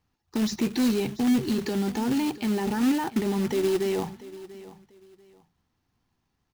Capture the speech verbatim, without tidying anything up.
Constituye un hito notable en la Rambla de Montevideo.